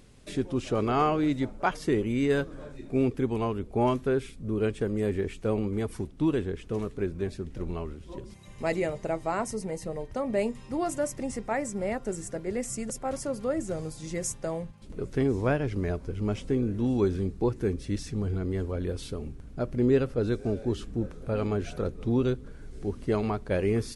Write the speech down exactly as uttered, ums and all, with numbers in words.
institucional e de parceria com o Tribunal de Contas durante a minha gestão, minha futura gestão na presidência do Tribunal de Justiça. Mariano Travassos mencionou também duas das principais metas estabelecidas para os seus dois anos de gestão. Eu tenho várias metas, mas tem duas importantíssimas na minha avaliação. A primeira é fazer concurso público para a magistratura, porque há uma carência